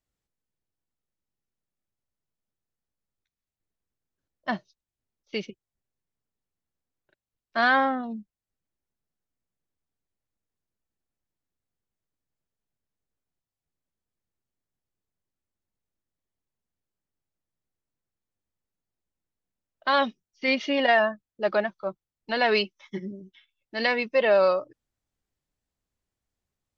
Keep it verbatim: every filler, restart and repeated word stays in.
Ah, sí, sí. Ah, ah, sí, sí, la, la conozco. No la vi. No la vi, pero